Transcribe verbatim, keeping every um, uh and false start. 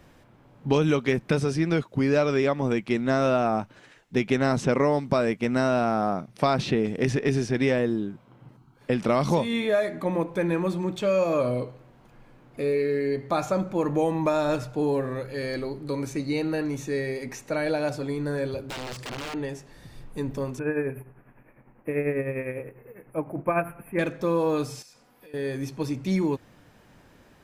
Vos lo que estás haciendo es cuidar, digamos, de que nada, de que nada se rompa, de que nada falle. Ese, ese sería el, el trabajo. Sí, como tenemos mucho... Eh, pasan por bombas, por eh, lo, donde se llenan y se extrae la gasolina de, la, de los camiones. Entonces, eh, ocupas ciertos eh, dispositivos